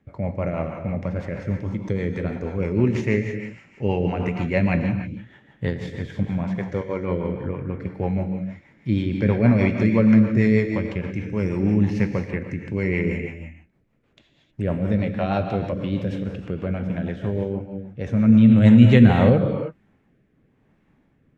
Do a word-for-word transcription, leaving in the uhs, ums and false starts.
como para, como para saciarse un poquito de- del antojo de dulce o mantequilla de maní. Es, es como más que todo lo, lo- lo que como. Y, pero bueno, evito igualmente cualquier tipo de dulce, cualquier tipo de, digamos, de mecato, de papitas, porque pues bueno, al final eso, eso no, ni- no es ni llenador